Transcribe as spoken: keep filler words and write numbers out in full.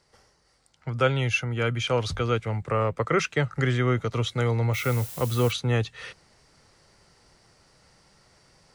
В дальнейшем я обещал рассказать вам про покрышки грязевые, которые установил на машину, обзор снять.